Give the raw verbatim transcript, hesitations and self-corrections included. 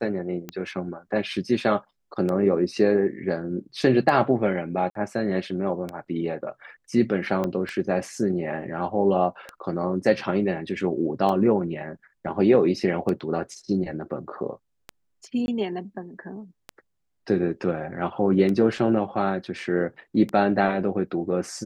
三年的研究生嘛，但实际上可能有一些人，甚至大部分人吧，他三年是没有办法毕业的，基本上都是在四年，然后了可能再长一点就是五到六年，然后也有一些人会读到七年的本科。七年的本科。对对对，然后研究生的话，就是一般大家都会读个四